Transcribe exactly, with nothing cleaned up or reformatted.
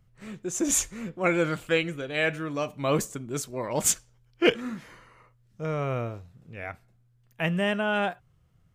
This is one of the things that Andrew loved most in this world. uh, yeah. And then uh,